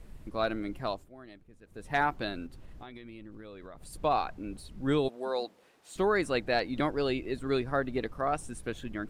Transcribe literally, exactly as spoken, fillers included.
I'm glad I'm in California, because if this happened, I'm going to be in a really rough spot. And real world stories like that, you don't really, it's really hard to get across, especially during